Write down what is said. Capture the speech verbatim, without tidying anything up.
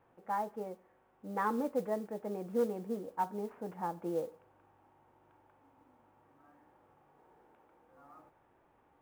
निकाय के नामित जनप्रतिनिधियों ने भी अपने सुझाव दिए।